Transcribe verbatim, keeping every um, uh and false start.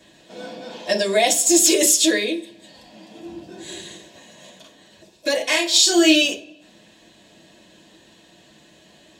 And the rest is history. But actually,